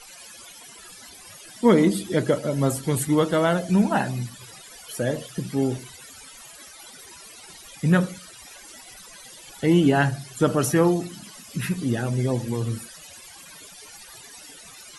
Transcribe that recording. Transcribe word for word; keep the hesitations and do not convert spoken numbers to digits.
Pois, mas conseguiu acabar num ano. Percebes? Tipo, e não. Aí, já, desapareceu. Já, o Miguel Veloso.